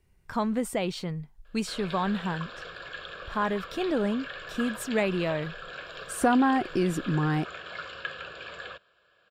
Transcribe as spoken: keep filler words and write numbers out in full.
Conversation with Siobhan Hunt, part of Kindling Kids Radio. Summer is my